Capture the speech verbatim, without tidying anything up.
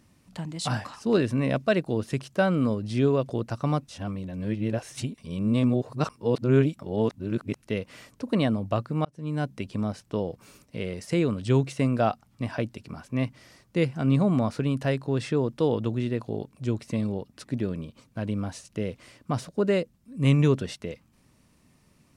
たんでしょうか。はい、そうですね。やっぱりこう石炭の需要がこう高まってしまいな塗り出すし、ネモが踊りを塗るって特にあの幕末になってきますと、えー、西洋の蒸気船が、ね、入ってきますね。であの日本もそれに対抗しようと独自でこう蒸気船を作るようになりまして、まあ、そこで燃料として